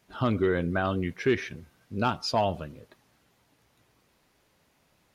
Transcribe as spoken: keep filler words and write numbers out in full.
hunger and malnutrition, not solving it.